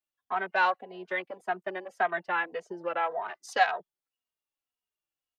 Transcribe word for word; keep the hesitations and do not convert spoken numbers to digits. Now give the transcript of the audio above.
on a balcony drinking something in the summertime. This is what I want. So